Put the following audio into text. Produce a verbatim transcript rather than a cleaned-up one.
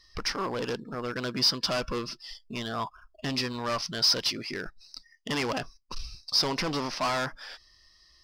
petrolated, or they're going to be some type of, you know, engine roughness that you hear. Anyway, so in terms of a fire,